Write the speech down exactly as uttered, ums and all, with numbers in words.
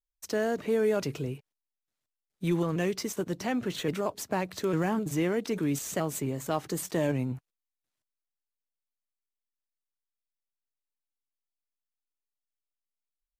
Stir periodically. You will notice that the temperature drops back to around zero degrees Celsius after stirring.